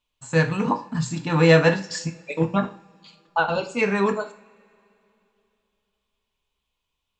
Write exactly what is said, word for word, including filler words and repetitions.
hacerlo, así que voy a ver si reúno, a ver si reúno